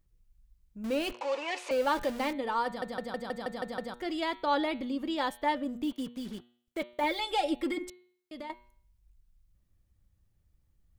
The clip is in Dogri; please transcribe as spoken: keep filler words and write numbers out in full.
में कूरियर सेवा कन्नै नराज आं करियै तौले डलीवरी आस्तै विनती कीती ही, ते पैह्लें गै इक दिन चिर होई गेदा ऐ!